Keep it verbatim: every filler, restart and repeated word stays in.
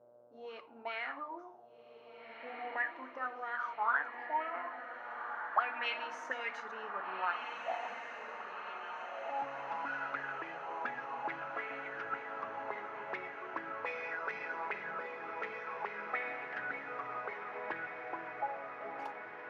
ये मैं हूँ, मेरा टूटा हुआ हाथ है और मेरी सर्जरी होने वाली है।